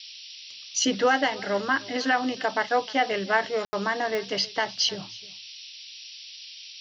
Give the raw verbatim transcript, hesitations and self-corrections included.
Situada en Roma, es la única parroquia del barrio romano de Testaccio.